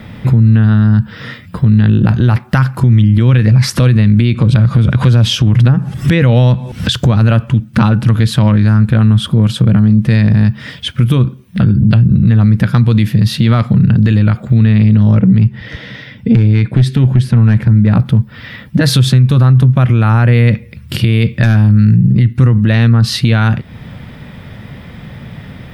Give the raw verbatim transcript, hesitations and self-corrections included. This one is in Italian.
con, con l'attacco migliore della storia da N B A, cosa, cosa, cosa assurda, però squadra tutt'altro che solida anche l'anno scorso, veramente, soprattutto dal, da, nella metacampo difensiva, con delle lacune enormi, e questo, questo non è cambiato. Adesso sento tanto parlare che um, il problema sia